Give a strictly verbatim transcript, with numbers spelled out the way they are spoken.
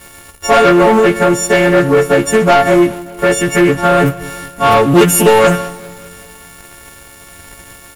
Fire only comes standard with a two by eight pressure treated pine, uh, wood floor.